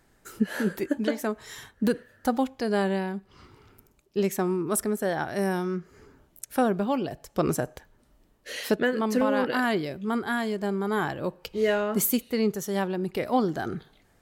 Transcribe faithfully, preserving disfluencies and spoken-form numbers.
det, det liksom, det, ta bort det där, liksom, vad ska man säga, um, förbehållet på något sätt. För men man bara är ju, man är ju den man är. Och ja. Det sitter inte så jävla mycket i åldern.